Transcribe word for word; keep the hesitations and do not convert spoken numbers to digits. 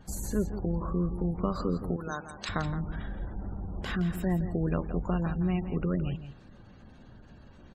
คือกูคือกูก็คือกูรักทั้งทั้งแฟนกูแล้วกูก็รักแม่กูด้วยไง